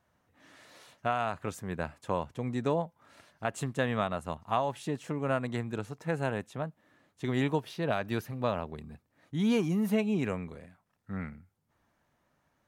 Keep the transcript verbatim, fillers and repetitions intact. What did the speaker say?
아, 그렇습니다. 저 쫑디도 아침잠이 많아서 아홉 시에 출근하는 게 힘들어서 퇴사를 했지만 지금 일곱 시에 라디오 생방을 하고 있는. 이게 인생이 이런 거예요. 음.